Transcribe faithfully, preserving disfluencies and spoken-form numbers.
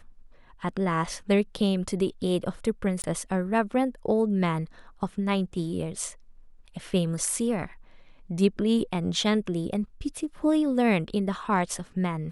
At last there came to the aid of the princess a reverend old man of ninety years, a famous seer, deeply and gently and pitifully learned in the hearts of men.